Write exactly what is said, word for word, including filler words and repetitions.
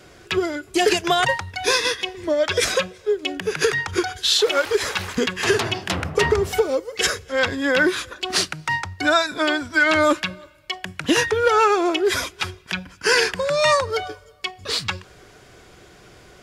Y'all get mad? Mad? Shad. I got fab. Yeah. Lord.